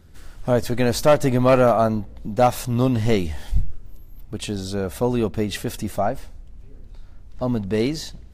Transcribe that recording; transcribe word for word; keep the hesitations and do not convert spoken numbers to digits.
Alright, so we're going to start the Gemara on Daf Nun Hey, which is uh, folio page fifty-five, Amud Beis.